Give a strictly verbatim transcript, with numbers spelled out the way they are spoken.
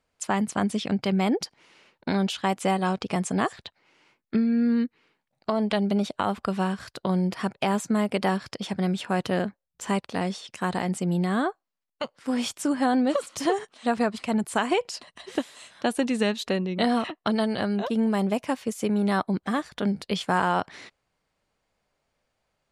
zweiundzwanzig und dement und schreit sehr laut die ganze Nacht. Und dann bin ich aufgewacht und habe erstmal gedacht, ich habe nämlich heute zeitgleich gerade ein Seminar, wo ich zuhören müsste. Dafür habe ich keine Zeit. Das sind die Selbstständigen. Ja, und dann ähm, ging mein Wecker fürs Seminar um acht und ich war